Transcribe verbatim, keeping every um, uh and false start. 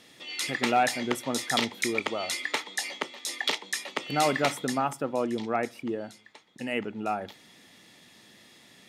Check in live, and this one is coming through as well. You can now adjust the master volume right here, enabled in live.